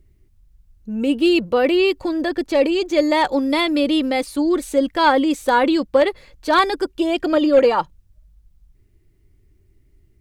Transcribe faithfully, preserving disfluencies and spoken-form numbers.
मिगी बड़ी खुंधक चढ़ी जेल्लै उ'न्नै मेरी मैसूर सिल्का आह्‌ली साड़ी उप्पर चानक केक मली ओड़ेआ।